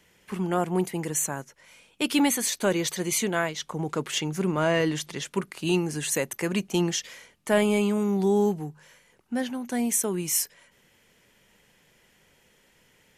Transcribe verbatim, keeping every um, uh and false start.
Pormenor muito engraçado é que imensas histórias tradicionais, como o Capuchinho Vermelho, os Três Porquinhos, os Sete Cabritinhos, têm um lobo, mas não têm só isso.